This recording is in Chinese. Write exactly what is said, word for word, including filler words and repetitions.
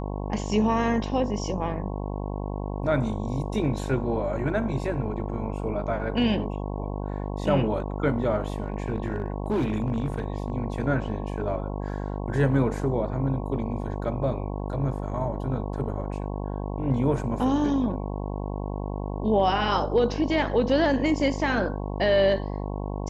啊，喜欢，超级喜欢。那你一定吃过云南米线的，我就不用说了，大家可能都吃过。嗯、像我个人比较喜欢吃的就是桂林米粉，因为前段时间吃到的，我之前没有吃过。他们的桂林米粉是干拌干拌粉哦，真的特别好吃。你有什么粉推荐？哦，我啊，我推荐，我觉得那些像呃